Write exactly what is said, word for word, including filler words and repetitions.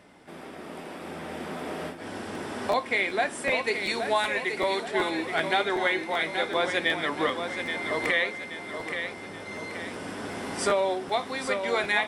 Okay, let's say okay, that you wanted to go to another waypoint that wasn't in the route. Okay? Okay. So what we would do in that